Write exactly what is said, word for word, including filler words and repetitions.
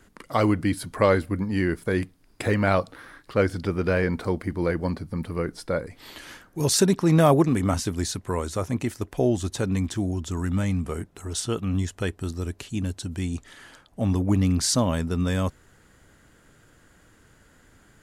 I would be surprised, wouldn't you, if they came out closer to the day and told people they wanted them to vote stay? Well, cynically, no, I wouldn't be massively surprised. I think if the polls are tending towards a Remain vote, there are certain newspapers that are keener to be on the winning side than they are